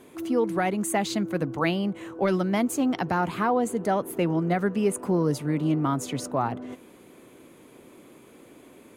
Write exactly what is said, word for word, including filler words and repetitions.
fueled writing session for the brain, or lamenting about how as adults they will never be as cool as Rudy and Monster Squad.